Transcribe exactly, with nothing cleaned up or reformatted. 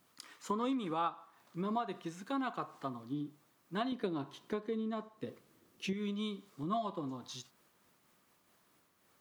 その意味は、今まで気づかなかったのに何かがきっかけになって急に物事の実